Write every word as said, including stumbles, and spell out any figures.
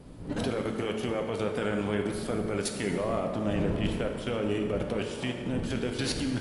która wykroczyła poza teren województwa lubelskiego, a to najlepiej świadczy o jej wartości. No i przede wszystkim